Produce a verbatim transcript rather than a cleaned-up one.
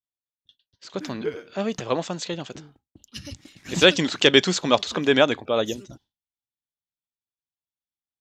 C'est quoi ton ah oui, tu es vraiment fan de Sky en fait. Et c'est vrai qu'ils nous cabait tous, qu'on meurt tous comme des merdes et qu'on perd la game, tu sais.